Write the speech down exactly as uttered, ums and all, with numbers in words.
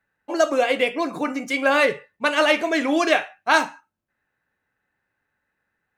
ผมระเบื่อไอเด็กรุ่นคุณจริงๆเลยมันอะไรก็ไม่รู้เนี่ยฮะ